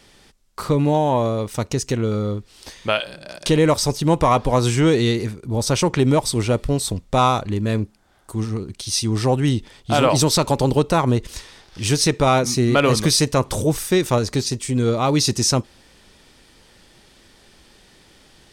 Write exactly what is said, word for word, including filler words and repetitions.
comment, enfin, euh, qu'est-ce qu'elle, euh, bah, quel est leur sentiment par rapport à ce jeu et, et bon, sachant que les mœurs au Japon sont pas les mêmes qu'ici aujourd'hui. Ils, Alors, ont, ils ont cinquante ans de retard, mais je sais pas. C'est, est-ce que c'est un trophée ? Enfin, est-ce que c'est une, ah oui, c'était simple.